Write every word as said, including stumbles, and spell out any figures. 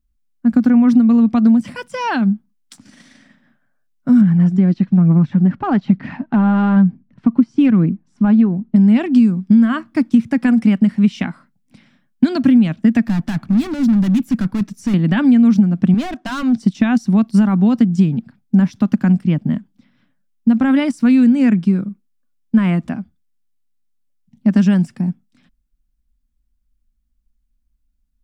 о которой можно было бы подумать. Хотя о, у нас, девочек, много волшебных палочек. А, фокусируй свою энергию на каких-то конкретных вещах. Ну, например, ты такая, так, мне нужно добиться какой-то цели, да, мне нужно, например, там сейчас вот заработать денег на что-то конкретное. Направляй свою энергию на это. Это женское.